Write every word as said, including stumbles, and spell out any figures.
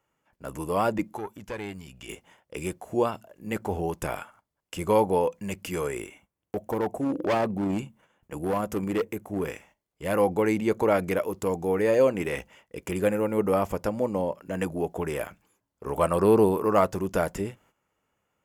na thutha wa thikũ itarĩ nyingĩ ĩgĩkua nĩ kũhũta. Kigogo nĩ kĩoĩ. Ũkoroku wa ngui nĩguo watũmire ĩkue. Yarongoreirie kũrangĩra ũtonga ũrĩa yonire ĩkĩriganĩrwo nĩ ũndũ wa bata mũno na nĩguo kũrĩa. Rũgano rũrũ rũratũruta atĩ